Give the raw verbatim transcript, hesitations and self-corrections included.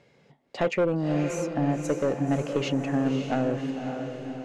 Titrating means, uh, it's like a medication term of